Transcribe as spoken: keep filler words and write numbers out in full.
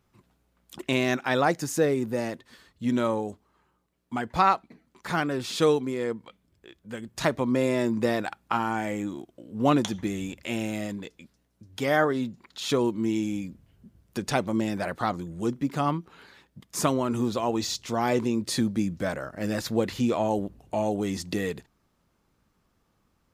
And I like to say that, you know, my pop kind of showed me a, the type of man that I wanted to be, and Gary showed me the type of man that I probably would become, someone who's always striving to be better. And that's what he all, always did.